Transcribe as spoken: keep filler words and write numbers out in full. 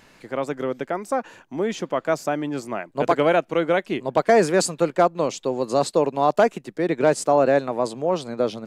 как разыгрывать до конца, мы еще пока сами не знаем. Но Это пока, говорят про игроки. Но пока известно только одно, что вот за сторону атаки теперь играть стало реально возможно, и даже